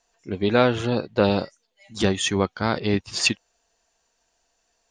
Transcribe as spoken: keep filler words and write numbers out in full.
Le village de Yasuoka est situé